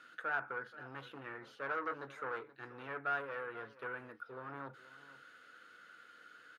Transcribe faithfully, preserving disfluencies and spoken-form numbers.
trappers and missionaries settled in Detroit and nearby areas during the colonial